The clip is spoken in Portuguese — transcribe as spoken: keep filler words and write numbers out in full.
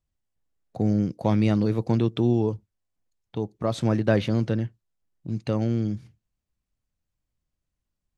com, com a minha noiva quando eu tô, tô próximo ali da janta, né? Então,